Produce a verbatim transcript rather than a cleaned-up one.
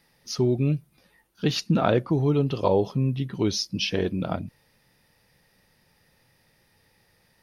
zogen, richten Alkohol und Rauchen die größten Schäden an.